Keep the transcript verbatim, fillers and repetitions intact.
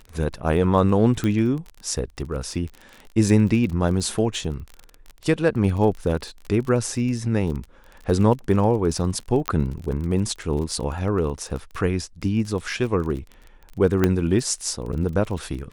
"That I am unknown to you," said De Bracy, "is indeed my misfortune. Yet let me hope that De Bracy's name has not been always unspoken when minstrels or heralds have praised deeds of chivalry, whether in the lists or in the battlefield."